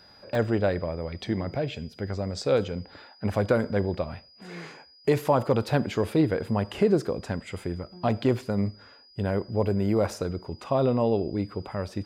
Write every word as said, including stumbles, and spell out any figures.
every day, by the way, to my patients, because I'm a surgeon, and if I don't, they will die. Mm. If I've got a temperature or fever, if my kid has got a temperature or fever, mm. I give them, you know, what in the U S they would call Tylenol, or what we call paracetamol.